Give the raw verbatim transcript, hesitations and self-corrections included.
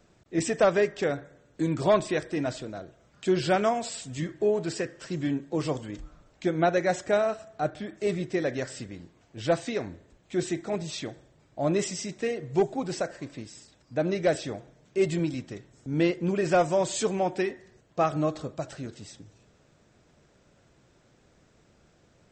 Et c'est avec une grande fierté nationale que j'annonce du haut de cette tribune aujourd'hui que Madagascar a pu éviter la guerre civile. J'affirme que ces conditions ont nécessité beaucoup de sacrifices, d'abnégation et d'humilité, mais nous les avons surmontés par notre patriotisme.